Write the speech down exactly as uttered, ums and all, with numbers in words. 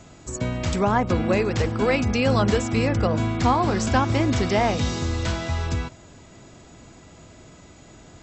Drive away with a great deal on this vehicle. Call or stop in today.